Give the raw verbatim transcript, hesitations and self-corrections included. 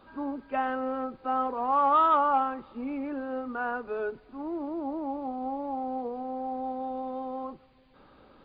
كالفراش المبثوث